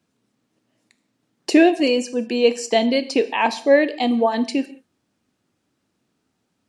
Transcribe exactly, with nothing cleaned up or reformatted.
Two of these would be extended to Ashford and one to